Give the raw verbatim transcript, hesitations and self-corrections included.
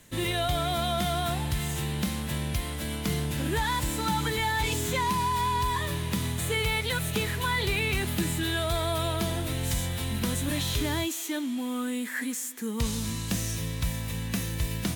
Возвращайся, мой Христос.